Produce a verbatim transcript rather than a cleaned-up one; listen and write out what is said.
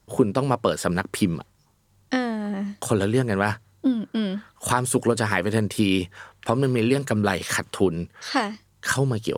คุณต้องมาเปิดสำนักพิมพ์อ่าคนละเรื่องกันวะอืมๆความสุขเราจะหายไปทันทีเพราะมันมีเรื่องกำไรขาดทุนค่ะเข้ามาเกี่ยว